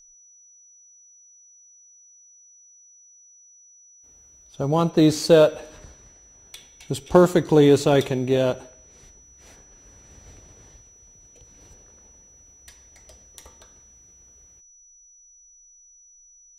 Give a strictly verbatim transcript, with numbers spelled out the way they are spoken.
So I want these set as perfectly as I can get.